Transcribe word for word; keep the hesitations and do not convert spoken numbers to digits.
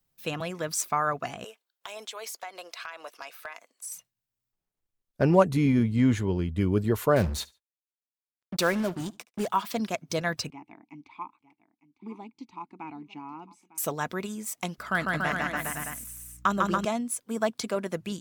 family lives far away, I enjoy spending time with my friends. And what do you usually do with your friends? During the week, we often get dinner together and talk. We like to talk about our jobs, celebrities, and current, current events. events. On the on weekends, we like to go to the beach.